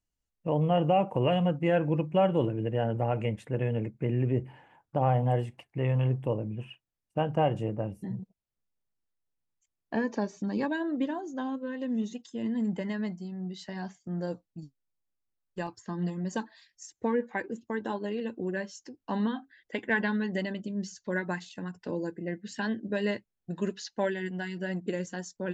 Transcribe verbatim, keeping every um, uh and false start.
Onlar daha kolay ama diğer gruplar da olabilir. Yani daha gençlere yönelik belli bir daha enerjik kitleye yönelik de olabilir. Sen tercih edersin. Evet aslında ya ben biraz daha böyle müzik yerine hani denemediğim bir şey aslında yapsam diyorum. Mesela spor, farklı spor dallarıyla uğraştım ama tekrardan böyle denemediğim bir spora başlamak da olabilir. Bu sen böyle grup sporlarından ya da hani bireysel sporlardan